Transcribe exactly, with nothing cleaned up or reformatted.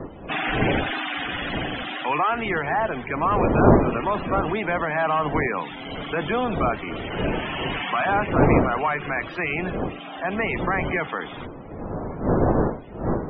Hold on to your hat and come on with us for the most fun we've ever had on wheels. The Dune Buggy. By us, I mean my wife, Maxine, and me, Frank Gifford.